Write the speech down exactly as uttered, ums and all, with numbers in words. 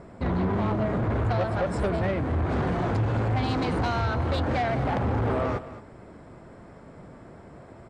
What's, what's her name? Her name is uh, Faith Erica. Uh,